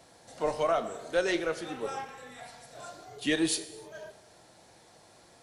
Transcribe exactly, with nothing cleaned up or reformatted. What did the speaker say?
Προχωράμε. Δεν έχει γραφτεί τίποτα. Κύριε...